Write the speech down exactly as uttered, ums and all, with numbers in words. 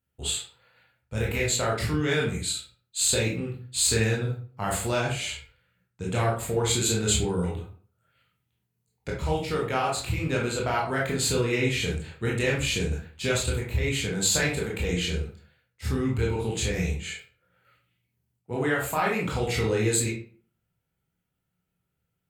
but against our true enemies, Satan, sin, our flesh, the dark forces in this world. The culture of God's kingdom is about reconciliation, redemption, justification, and sanctification, true biblical change. What we are fighting culturally is the